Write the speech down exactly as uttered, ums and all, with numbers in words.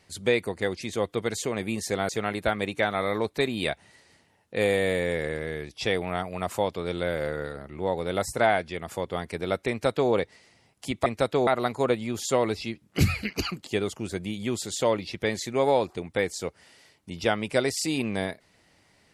Uzbeko, che ha ucciso otto persone, vinse la nazionalità americana alla lotteria. Eh, c'è una, una foto del luogo della strage, una foto anche dell'attentatore. Chi parla ancora di Ius Soli, chiedo scusa, di Ius Soli ci pensi due volte, un pezzo di Gian Michalessin.